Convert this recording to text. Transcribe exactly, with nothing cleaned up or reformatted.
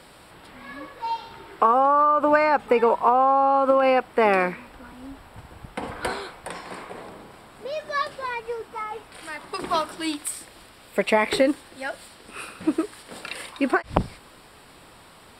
All the way up. They go all the way up there. My football cleats. For traction? Yep. You play.